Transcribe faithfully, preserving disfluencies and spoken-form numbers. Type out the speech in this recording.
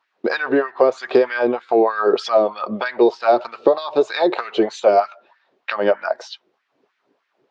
interview requests that came in for some Bengals staff in the front office and coaching staff coming up next.